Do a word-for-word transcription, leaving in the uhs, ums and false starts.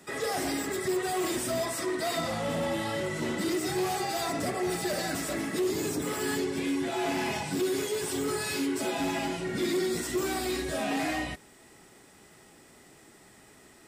Put your hands if you know he's awesome, God. He's a Lord God. Come on with your hands. He's great. He's great. He's great.